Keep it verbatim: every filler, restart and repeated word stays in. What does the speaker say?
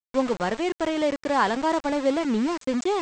உங்க வரவேற்பறையில இருக்கிற அலங்கார வளைவு எல்லாம் நீயா செஞ்ச?